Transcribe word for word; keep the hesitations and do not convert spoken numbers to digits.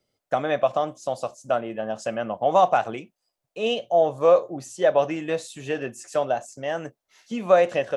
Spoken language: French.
quand même importantes qui sont sorties dans les dernières semaines. Donc, on va en parler. Et on va aussi aborder le sujet de discussion de la semaine qui va être introduit